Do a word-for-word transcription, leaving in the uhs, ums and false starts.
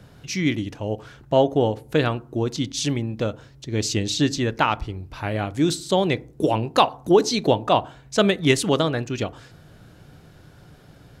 剧里头包括非常国际知名的这个显示器的大品牌啊 ViewSonic 广告，国际广告上面也是我当男主角。